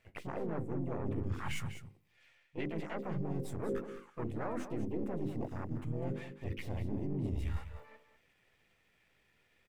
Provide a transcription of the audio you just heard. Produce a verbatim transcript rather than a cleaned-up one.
Kleiner Wunder und Überraschung. Lehnt euch einfach mal zurück und lauscht dem winterlichen Abenteuer der kleinen Emilia.